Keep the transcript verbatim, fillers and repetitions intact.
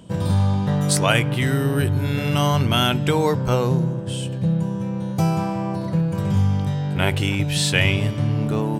It's like you're written on my doorpost, and I keep saying go